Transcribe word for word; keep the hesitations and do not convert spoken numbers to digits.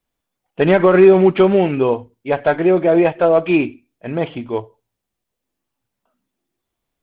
Tenía corrido mucho mundo, y hasta creo que había estado aquí, en México.